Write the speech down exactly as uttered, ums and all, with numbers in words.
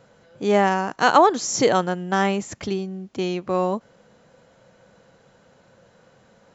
ya I I want to sit on a nice clean table